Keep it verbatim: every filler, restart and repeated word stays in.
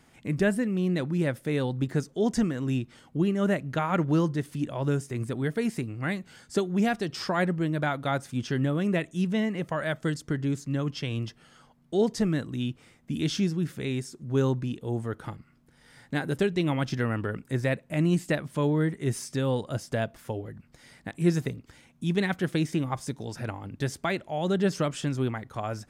It doesn't mean that we have failed, because ultimately we know that God will defeat all those things that we're facing, right? So we have to try to bring about God's future, knowing that even if our efforts produce no change, ultimately the issues we face will be overcome. Now, the third thing I want you to remember is that any step forward is still a step forward. Now, here's the thing. Even after facing obstacles head on, despite all the disruptions we might cause,